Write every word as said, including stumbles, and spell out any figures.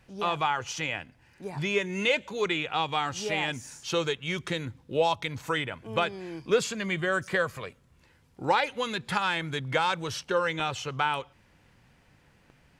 yeah. of our sin. Yeah. The iniquity of our yes. sin, so that you can walk in freedom. Mm. But listen to me very carefully. Right when the time that God was stirring us about